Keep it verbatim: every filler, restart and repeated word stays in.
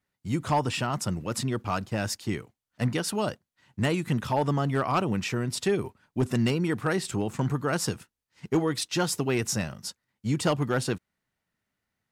You call the shots on what's in your podcast queue. And guess what? Now you can call them on your auto insurance too with the Name Your Price tool from Progressive. It works just the way it sounds. You tell Progressive